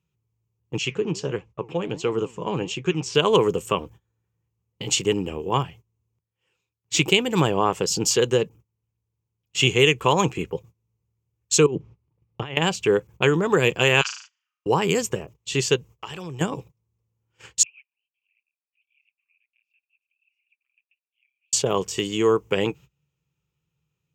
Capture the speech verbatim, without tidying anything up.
And she couldn't set appointments over the phone, and she couldn't sell over the phone. And she didn't know why. She came into my office and said that she hated calling people. So I asked her, I remember I, I asked, why is that? She said, I don't know. So sell to your bank